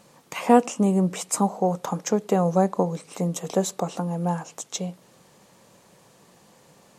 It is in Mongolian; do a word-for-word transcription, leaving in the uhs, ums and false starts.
Дахиад л нэгэн бяцхан хүү томчуудын Увайгүй гөлтлийн золиос болон амиа алджээ.